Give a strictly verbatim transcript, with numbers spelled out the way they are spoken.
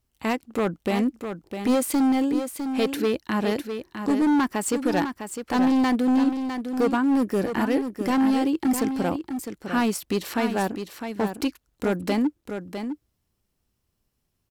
act broadband, बी S N L, Hathway आरो गुबुन माखासेफोरा तामिलनाडुनि गोबां नोगोर आरो गामियारि ओनसोलफोराव high speed fibre optic broadband